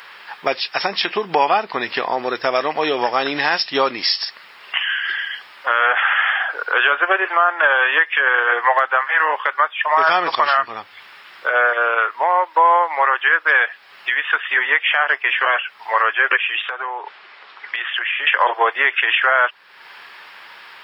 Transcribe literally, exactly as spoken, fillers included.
و اصلا چطور باور کنه که آمار تورم آیا واقعا این هست یا نیست؟ اجازه بدید من یک مقدمه رو خدمت شما عرض بکنم. ما با مراجعه به دویست و سی و یک شهر کشور، مراجعه به ششصد و بیست و شش آبادی کشور